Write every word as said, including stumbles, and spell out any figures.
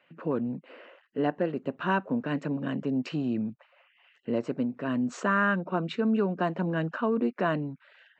ผลและผลิตภาพของการทำงานเป็นทีมและจะเป็นการสร้างความเชื่อมโยงการทำงานเข้าด้วยกัน